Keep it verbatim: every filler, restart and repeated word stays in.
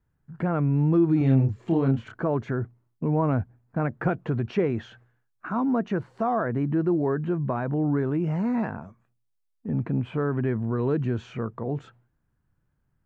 kind of movie-influenced culture, we want to kind of cut to the chase. How much authority do the words of Bible really have in conservative religious circles?